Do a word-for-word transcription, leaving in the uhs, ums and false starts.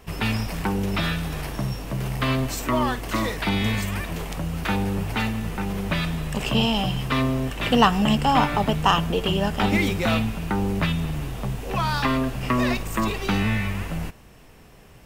โอเคทีหลังนายก็เอาไปตากดีๆแล้วกัน